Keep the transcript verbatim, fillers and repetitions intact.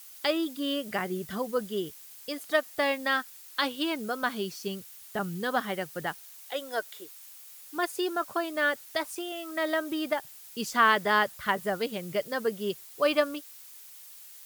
ꯑꯩꯒꯤ ꯒꯥꯔꯤ ꯊꯧꯕꯒꯤ ꯏꯟꯁꯇ꯭ꯔꯛꯇꯔꯅ ꯑꯍꯦꯟꯕ ꯃꯍꯩꯁꯤꯡ ꯇꯝꯅꯕ ꯍꯥꯏꯔꯛꯄꯗ ꯑꯩ ꯉꯛꯈꯤ꯫ ꯃꯁꯤ ꯃꯈꯣꯏꯅ ꯇꯁꯦꯡꯅ ꯂꯝꯕꯤꯗ ꯏꯁꯥꯗ ꯊꯥꯖꯕ ꯍꯦꯟꯒꯠꯅꯕꯒꯤ ꯑꯣꯏꯔꯝꯃꯤ꯫